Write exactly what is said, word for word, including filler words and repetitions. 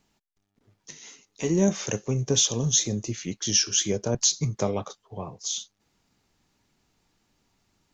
Ella freqüenta salons científics i societats intel·lectuals.